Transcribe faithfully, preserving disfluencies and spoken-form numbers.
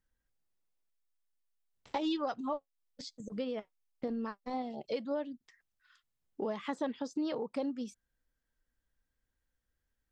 ايوه، ما هو مش زوجية. كان معاه ادوارد وحسن حسني، وكان بي